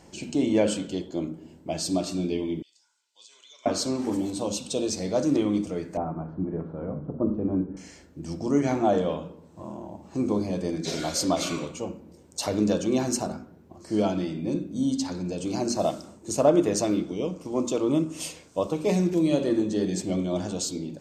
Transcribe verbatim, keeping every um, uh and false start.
쉽게 이해할 수 있게끔 말씀하시는 내용입니다. 어제 우리가 말씀을 보면서 십 절에 세 가지 내용이 들어있다 말씀드렸어요. 첫 번째는 누구를 향하여 어, 행동해야 되는지 말씀하신 거죠. 작은 자 중에 한 사람, 교회 안에 있는 이 작은 자 중에 한 사람, 그 사람이 대상이고요. 두 번째로는 어떻게 행동해야 되는지에 대해서 명령을 하셨습니다.